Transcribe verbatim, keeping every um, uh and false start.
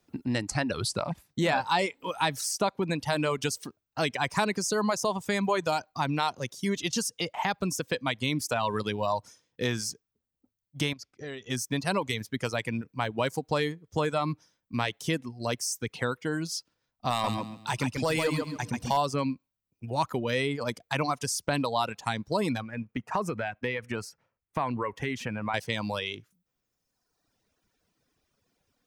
Nintendo stuff. Yeah, I I've stuck with Nintendo just for like I kind of consider myself a fanboy. That I'm not like huge. It just it happens to fit my game style really well. Is games is Nintendo games because I can. My wife will play play them. My kid likes the characters. Um, um I can, I can play, play them. them. I can I pause can... them, walk away. Like I don't have to spend a lot of time playing them, and because of that, they have just found rotation in my family.